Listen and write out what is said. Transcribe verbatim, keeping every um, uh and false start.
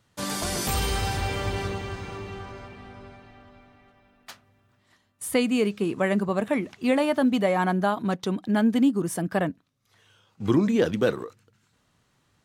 செய்தி அறிக்கை வழங்குபவர்கள் இளையதம்பி தயானந்தா மற்றும் நந்தினி குருசங்கரன். புருண்டி அதிபர்